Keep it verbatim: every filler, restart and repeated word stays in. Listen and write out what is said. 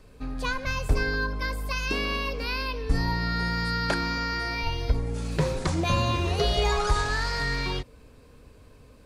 Cha mẹ sao con sẽ nên người mẹ yêu ơi.